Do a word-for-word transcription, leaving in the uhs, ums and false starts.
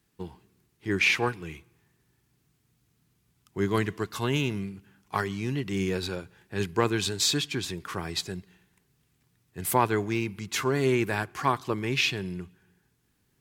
here shortly. We're going to proclaim our unity as a as brothers and sisters in Christ. And, and Father, we betray that proclamation